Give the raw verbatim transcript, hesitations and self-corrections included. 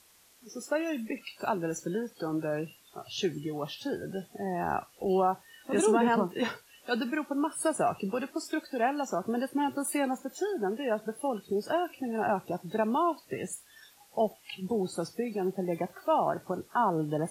Så Sverige har ju byggt alldeles för lite under ja, tjugo års tid. Eh, och det som har hänt, ja, det beror på en massa saker, både på strukturella saker, men det som har hänt den senaste tiden, det är att befolkningsökningen har ökat dramatiskt och bostadsbyggandet har legat kvar på en alldeles